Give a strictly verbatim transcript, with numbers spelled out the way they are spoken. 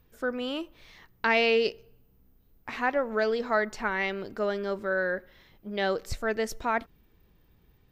For me, I had a really hard time going over notes for this podcast.